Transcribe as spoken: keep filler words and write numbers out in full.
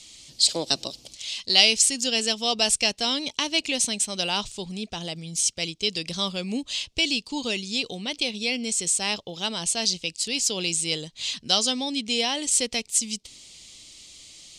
ce qu'on rapporte. L'A F C du réservoir Basse-Catogne, avec le cinq cents dollars fourni par la municipalité de Grand-Remous, paie les coûts reliés au matériel nécessaire au ramassage effectué sur les îles. Dans un monde idéal, cette activité